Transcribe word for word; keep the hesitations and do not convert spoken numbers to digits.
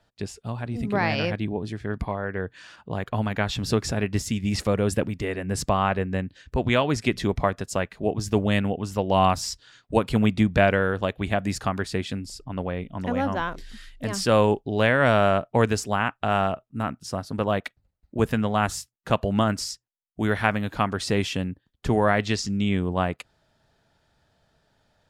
just, oh, how do you think right. it went? Or how do you, what was your favorite part? Or like, oh my gosh, I'm so excited to see these photos that we did in this spot. And then, but we always get to a part that's like, what was the win? What was the loss? What can we do better? Like we have these conversations on the way, on the I way love home. That. And yeah. so Lara, or this last, uh, not this last one, but like within the last couple months, we were having a conversation to where I just knew like,